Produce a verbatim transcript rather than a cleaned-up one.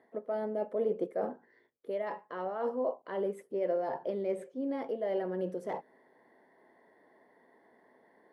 propaganda política que era abajo, a la izquierda, en la esquina y la de la manito. O sea,